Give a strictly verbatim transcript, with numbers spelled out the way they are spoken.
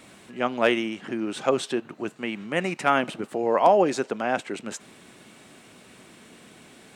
young lady who's hosted with me many times before, always at the Masters, Miss